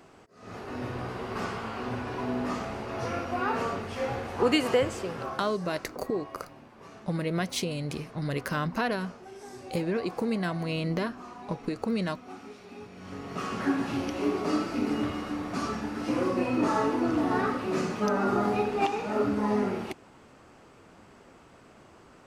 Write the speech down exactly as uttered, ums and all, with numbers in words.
Who is dancing? Albert Cook omuri Makindye omuri Kampala ebiro ikumi na mwenda okwi ikumi na